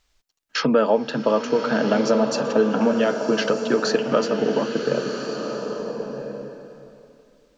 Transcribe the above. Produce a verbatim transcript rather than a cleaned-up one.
Schon bei Raumtemperatur kann ein langsamer Zerfall in Ammoniak, Kohlenstoffdioxid und Wasser beobachtet werden.